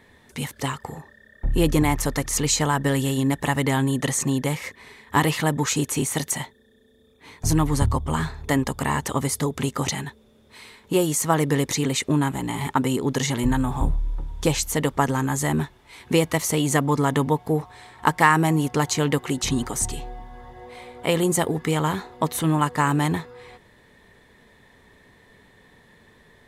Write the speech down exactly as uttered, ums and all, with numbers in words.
Zpěv ptáků. Jediné, co teď slyšela, byl její nepravidelný drsný dech a rychle bušící srdce. Znovu zakopla, tentokrát o vystouplý kořen. Její svaly byly příliš unavené, aby ji udrželi na nohou. Těžce dopadla na zem, větev se jí zabodla do boku a kámen ji tlačil do klíční kosti. Eileen zaúpěla, odsunula kámen